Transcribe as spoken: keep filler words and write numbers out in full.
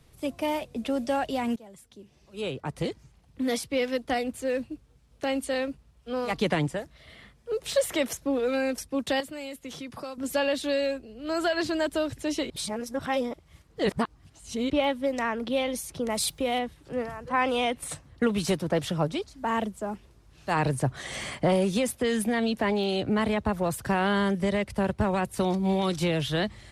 Muzykę, judo i angielski. Ojej, a ty? Na śpiewy, tańce, tańce. No, jakie tańce? No, wszystkie współ, współczesne, jest i hip-hop, zależy, no zależy na co chce się. Śpiewy na angielski, na śpiew, na taniec. Lubicie tutaj przychodzić? Bardzo. Bardzo. Jest z nami pani Maria Pawłowska, dyrektor Pałacu Młodzieży.